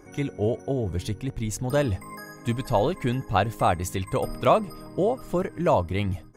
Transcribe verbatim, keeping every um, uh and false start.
enkel og oversiktlig prismodell. Du betaler kun per ferdigstilte oppdrag og for lagring.